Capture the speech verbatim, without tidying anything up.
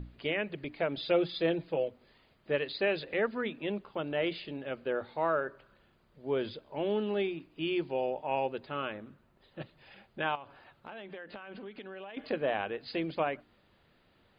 began to become so sinful that it says every inclination of their heart was only evil all the time. Now, I think there are times we can relate to that. It seems like